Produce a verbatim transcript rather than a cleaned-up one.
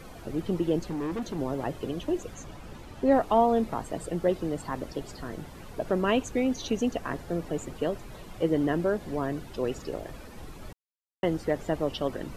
that we can begin to move into more life-giving choices. We are all in process, and breaking this habit takes time. But from my experience, choosing to act from a place of guilt is a number one joy stealer. Friends who have several children.